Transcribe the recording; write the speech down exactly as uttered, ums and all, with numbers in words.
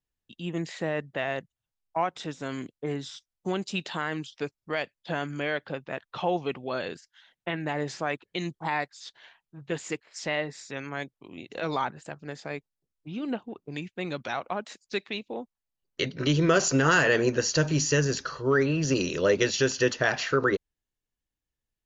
even said that autism is twenty times the threat to America that COVID was, and that it's like impacts the success and like a lot of stuff. And it's like, do you know anything about autistic people? It, he must not. I mean, the stuff he says is crazy. Like it's just detached from reality.